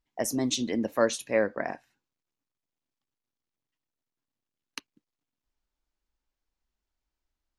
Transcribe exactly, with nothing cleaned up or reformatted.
as mentioned in the first paragraph.